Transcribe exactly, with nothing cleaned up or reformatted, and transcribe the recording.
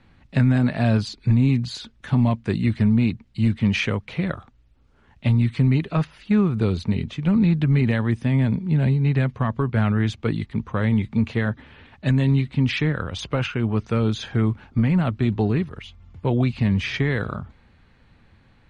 And then as needs come up that you can meet, you can show care. And you can meet a few of those needs. You don't need to meet everything, and, you know, you need to have proper boundaries, but you can pray and you can care. And then you can share, especially with those who may not be believers. But we can share